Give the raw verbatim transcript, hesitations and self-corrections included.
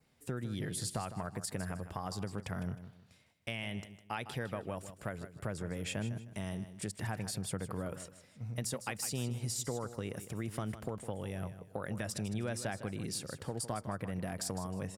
thirty years, the stock market's going to have a positive return. And I care about wealth pres preservation and just having some sort of growth. Mm-hmm. And so I've seen historically a three-fund portfolio or investing in U S equities or a total stock market index along with